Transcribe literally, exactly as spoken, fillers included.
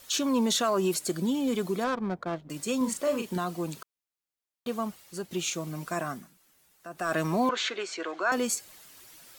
чем не мешало Евстигнею регулярно каждый день ставить на огонь запрещенным Кораном. Татары морщились и ругались,